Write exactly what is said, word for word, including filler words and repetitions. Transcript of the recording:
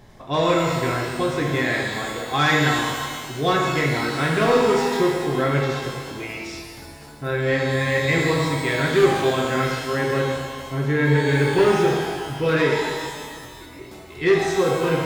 Oh, guys, once again, like, I know, once again, guys, I know it was took forever just to please. I mean, and once again, I do apologize for it, but I do, but, but it, it's like, but